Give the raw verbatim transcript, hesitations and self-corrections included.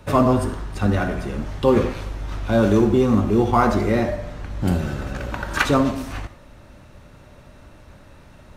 方舟子参加这个节目都有，还有刘冰、刘华杰，呃，江。